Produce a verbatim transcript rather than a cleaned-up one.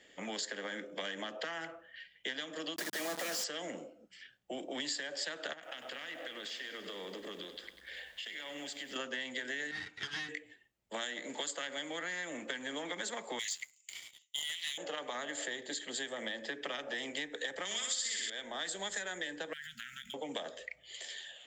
a mosca ele vai, vai matar, ele é um produto que tem uma atração. O, o inseto se atrai pelo cheiro do, do produto. Chegar um mosquito da dengue, ele, ele vai encostar e vai morrer. Um pernilongo é a mesma coisa. E é um trabalho feito exclusivamente para dengue, é para um auxílio, é mais uma ferramenta para ajudar no combate.